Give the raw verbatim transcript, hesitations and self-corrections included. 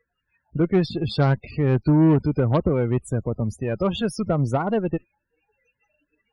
Dok však tu, tu hotové věci potom stěje. To, že jsou tam záde,